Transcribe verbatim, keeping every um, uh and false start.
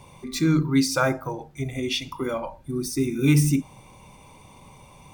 To recycle in Haitian Creole, you will say recycler.